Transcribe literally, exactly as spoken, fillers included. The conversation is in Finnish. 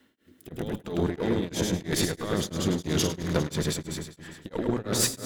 ja polttouhri omien syntien ja kansan syntien sovittamiseksi, ja uhrasi